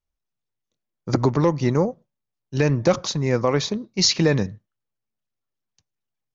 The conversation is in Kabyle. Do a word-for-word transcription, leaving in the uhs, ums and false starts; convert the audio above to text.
Deg ublug-inu llan ddeqs n yiḍrisen iseklanen.